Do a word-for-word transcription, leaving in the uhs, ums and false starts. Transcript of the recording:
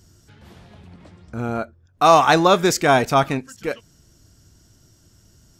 Uh, oh, I love this guy talking.